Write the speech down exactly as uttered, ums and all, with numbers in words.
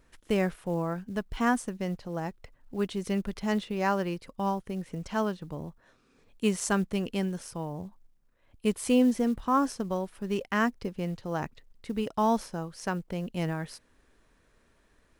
Therefore, the passive intellect, which is in potentiality to all things intelligible, is something in the soul. It seems impossible for the active intellect to be also something in our soul.